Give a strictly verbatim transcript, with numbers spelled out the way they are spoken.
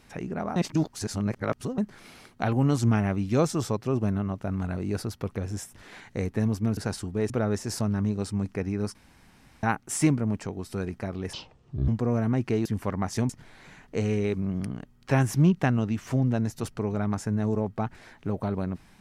ahí grabados, son algunos maravillosos, otros, bueno, no tan maravillosos, porque a veces eh, tenemos miembros a su vez, pero a veces son amigos muy queridos. Da siempre mucho gusto dedicarles un programa y que ellos información eh, transmitan o difundan estos programas en Europa, lo cual, bueno,